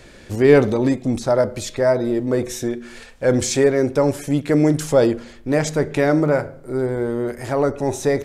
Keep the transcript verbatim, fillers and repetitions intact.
Verde ali começar a piscar e meio que se a mexer, então fica muito feio. Nesta câmara ela consegue